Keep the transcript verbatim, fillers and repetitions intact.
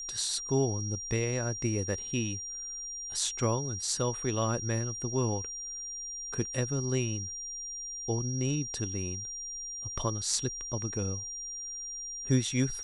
to scorn the bare idea that he, a strong and self-reliant man of the world, could ever lean, or need to lean, upon a slip of a girl, whose youth